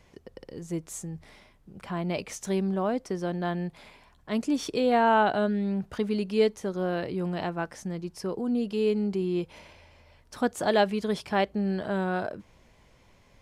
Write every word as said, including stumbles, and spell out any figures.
sitzen. Keine extremen Leute, sondern eigentlich eher ähm, privilegiertere junge Erwachsene, die zur Uni gehen, die trotz aller Widrigkeiten äh,